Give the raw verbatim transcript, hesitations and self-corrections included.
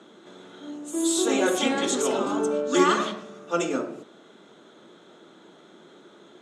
Say, how Jim just called. Yeah? Honey, um,